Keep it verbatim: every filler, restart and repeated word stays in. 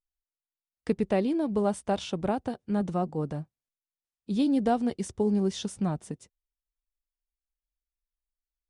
Капитолина была старше брата на два года. Ей недавно исполнилось шестнадцать.